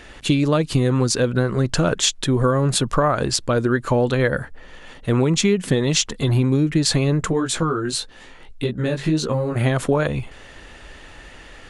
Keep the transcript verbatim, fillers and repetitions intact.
He, like him, was evidently touched, to her own surprise, by the recalled air. And when she had finished, and he moved his hand towards hers, it met his own halfway.